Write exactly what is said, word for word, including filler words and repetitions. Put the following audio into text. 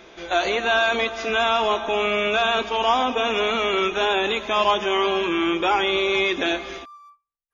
أَإِذَا مِتْنَا وَكُنَّا تُرَابًا ذَلِكَ رَجْعٌ بَعِيدٌ